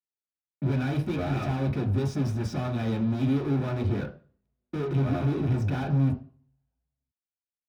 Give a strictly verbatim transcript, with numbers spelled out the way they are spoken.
When I think wow. Metallica, this is the song I immediately want to hear. It, it, it has gotten me